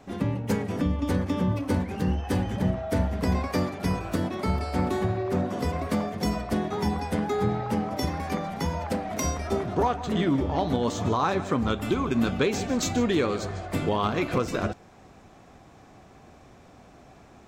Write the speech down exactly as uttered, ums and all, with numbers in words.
Brought to you almost live from the Dude in the Basement studios. Why? 'Cause that...